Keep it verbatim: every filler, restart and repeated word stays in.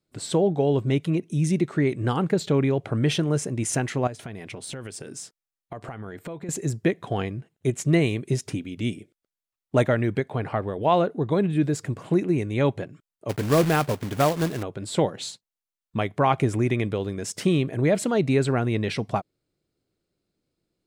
the sole goal of making it easy to create non-custodial, permissionless, and decentralized financial services. Our primary focus is Bitcoin. Its name is T B D. Like our new Bitcoin hardware wallet, we're going to do this completely in the open. Open roadmap, open development, and open source. Mike Brock is leading and building this team, and we have some ideas around the initial platform.